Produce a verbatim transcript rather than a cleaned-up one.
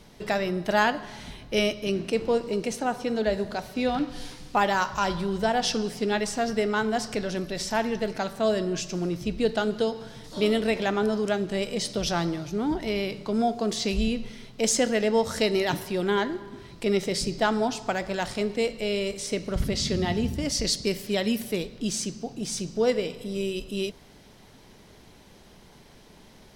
De entrar eh, en, qué, en qué estaba haciendo la educación para ayudar a solucionar esas demandas que los empresarios del calzado de nuestro municipio tanto vienen reclamando durante estos años, ¿no? Eh, cómo conseguir ese relevo generacional que necesitamos para que la gente eh, se profesionalice, se especialice y si, y si puede y, y